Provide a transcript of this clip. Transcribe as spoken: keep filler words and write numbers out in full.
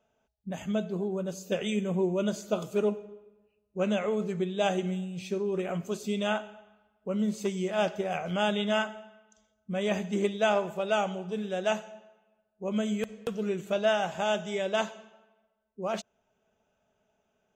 نحمده ونستعينه ونستغفره ونعوذ بالله من شرور أنفسنا ومن سيئات أعمالنا، من يهده الله فلا مضل له ومن يضلل فلا هادي له، وأشهد